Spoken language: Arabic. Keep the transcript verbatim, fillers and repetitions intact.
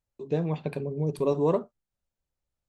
قدام واحنا كان مجموعه ولاد ورا.